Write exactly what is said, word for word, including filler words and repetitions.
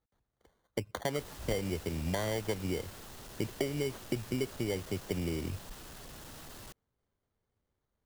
A comet storm within miles of the Earth. It almost obliterated the moon.